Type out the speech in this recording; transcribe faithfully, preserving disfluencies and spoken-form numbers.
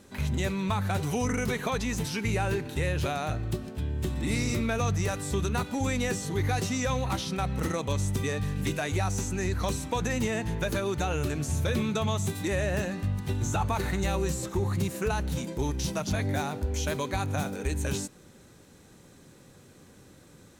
Nie macha dwór, wychodzi z drzwi alkierza i melodia cudna płynie, słychać ją aż na probostwie. Witaj jasny gospodynie we feudalnym swym domostwie. Zapachniały z kuchni flaki, uczta czeka, przebogata rycerz